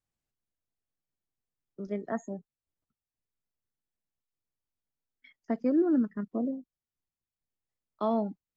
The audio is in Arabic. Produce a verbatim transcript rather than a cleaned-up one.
للأسف. فاكر له لما كان طالع. اه.